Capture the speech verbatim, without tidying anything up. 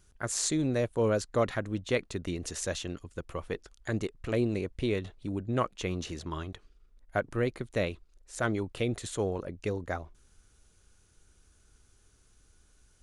As soon therefore as God had rejected the intercession of the prophet, and it plainly appeared he would not change his mind, at break of day Samuel came to Saul at Gilgal.